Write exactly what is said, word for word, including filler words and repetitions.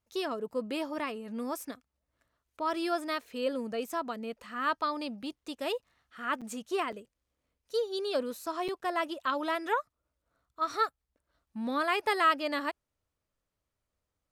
केहरूको बेहोरा हेर्नुहोस् न। परियोजना फेल हुँदैछ भन्ने थाहा पाउने बित्तिकै हात झिकिहाले। के यिनीहरू सहयोगका लागि आउलान् र? अहँ, मलाई त लागेन है।